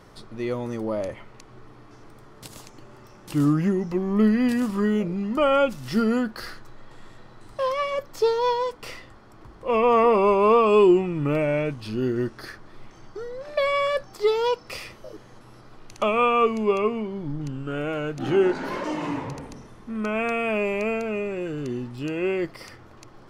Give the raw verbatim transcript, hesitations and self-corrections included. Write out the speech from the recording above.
the only way. Do you believe in magic? Magic. Oh, magic. Magic. Oh, oh, magic. Magic.